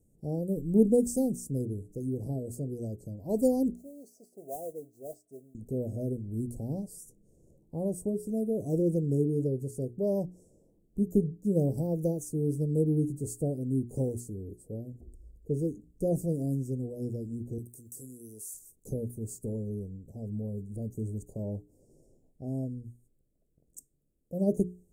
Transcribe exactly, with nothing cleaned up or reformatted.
And it would make sense, maybe, that you would hire somebody like him. Although I'm curious as to why they just didn't go ahead and recast Arnold Schwarzenegger, other than maybe they're just like, well, we could, you know, have that series, then maybe we could just start a new Cole series, right? Because it definitely ends in a way that you could continue this character story and have more adventures with Cole. Um, and I could